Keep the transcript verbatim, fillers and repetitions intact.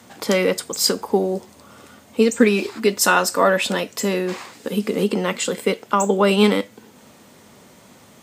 too. That's what's so cool. He's a pretty good sized garter snake too, but he could he can actually fit all the way in it.